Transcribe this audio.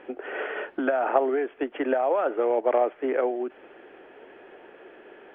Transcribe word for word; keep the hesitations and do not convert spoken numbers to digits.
لە هەڵوێستێکی لاوازەوە بەڕاستی ئەو